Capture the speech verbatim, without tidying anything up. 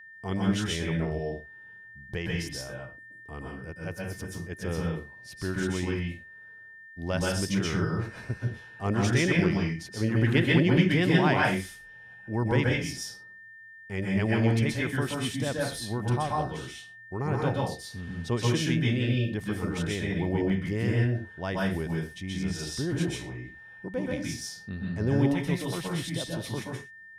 understandable baby step. Um, that, that's, that's, it's, it's, it's a spiritually less, less mature, understandably. I mean, you begin, when you begin, begin life, we're babies. babies. And, and, and when, when you take, take your first few steps, steps we're toddlers. toddlers. We're not, we're not adults. adults. Mm-hmm. So it so shouldn't be any different understanding. When we begin life with, with Jesus spiritually, we're babies. Mm-hmm. And then when we take those first few steps, those first